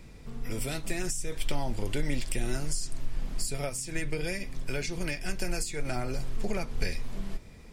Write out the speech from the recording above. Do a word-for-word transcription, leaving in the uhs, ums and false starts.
Le vingt et un septembre deux mille quinze sera célébrée la Journée internationale pour la paix.